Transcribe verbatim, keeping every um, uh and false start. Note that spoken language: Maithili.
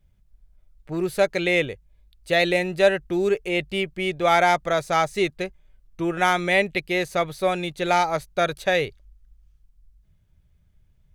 पुरुषक लेल, चैलेंजर टूर एटीपी द्वारा प्रशासित टूर्नामेंट के सबसँ निचला स्तर छै।